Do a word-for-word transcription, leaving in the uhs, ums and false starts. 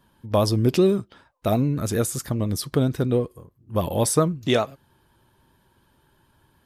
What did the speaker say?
war so mittel. Dann, als erstes kam dann eine Super Nintendo, war awesome. Ja.